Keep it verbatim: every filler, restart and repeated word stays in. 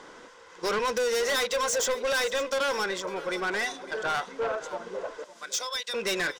গরুর মধ্যে যে যে আইটেম আছে সবগুলো আইটেম তারা মানে সম পরিমাণে একটা মানে সব আইটেম দেয় না।